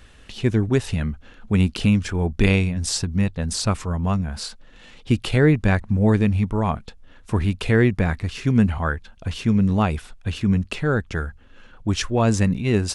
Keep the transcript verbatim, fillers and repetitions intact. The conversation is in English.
hither with him when he came to obey and submit and suffer among us. He carried back more than he brought, for he carried back a human heart, a human life, a human character, which was and is